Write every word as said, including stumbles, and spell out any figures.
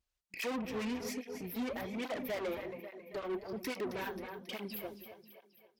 Joe Breeze vit à Mill Valley, dans le comté de Marin, Californie.